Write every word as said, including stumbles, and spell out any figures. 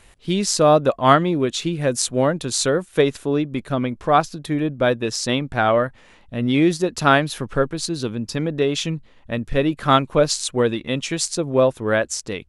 He saw the army which he had sworn to serve faithfully becoming prostituted by this same power, and used at times for purposes of intimidation and petty conquests where the interests of wealth were at stake.